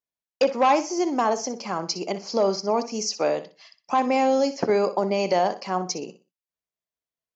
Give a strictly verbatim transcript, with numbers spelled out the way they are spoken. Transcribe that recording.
It rises in Madison County and flows northeastward, primarily through Oneida County.